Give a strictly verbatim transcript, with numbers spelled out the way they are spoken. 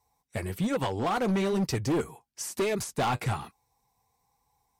And if you have a lot of mailing to do, Stamps dot com